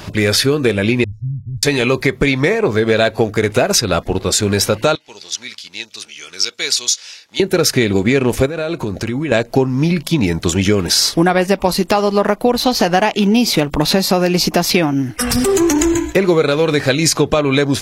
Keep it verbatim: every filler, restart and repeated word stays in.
ampliación de la línea señaló que primero deberá concretarse la aportación estatal por dos mil quinientos millones de pesos, mientras que el gobierno federal contribuirá con mil quinientos millones. Una vez depositados los recursos, se dará inicio al proceso de licitación. El gobernador de Jalisco, Pablo Lebus,